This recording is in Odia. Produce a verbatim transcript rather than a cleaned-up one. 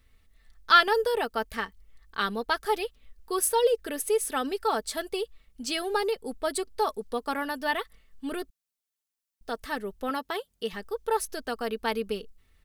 ଆନନ୍ଦର କଥା, ଆମ ପାଖରେ କୁଶଳୀ କୃଷି ଶ୍ରମିକ ଅଛନ୍ତି ଯେଉଁମାନେ ଉପଯୁକ୍ତ ଉପକରଣ ଦ୍ୱାରା ମୃତ୍ତିକା ତଥା ରୋପଣ ପାଇଁ ଏହାକୁ ପ୍ରସ୍ତୁତ କରିପାରିବେ।